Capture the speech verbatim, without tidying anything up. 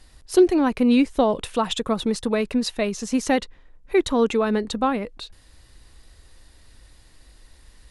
Something like a new thought flashed across Mister Wakem's face as he said, "Who told you I meant to buy it?"